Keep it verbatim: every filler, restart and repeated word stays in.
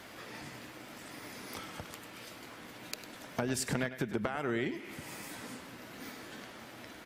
I just connected the battery.